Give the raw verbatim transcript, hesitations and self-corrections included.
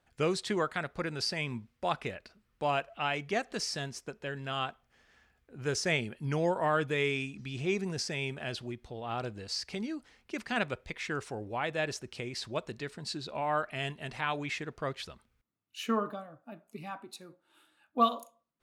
Those two are kind of put in the same bucket, but I get the sense that they're not the same, nor are they behaving the same as we pull out of this. Can you give kind of a picture for why that is the case, what the differences are, and, and how we should approach them? Sure, Gunnar. I'd be happy to. Well,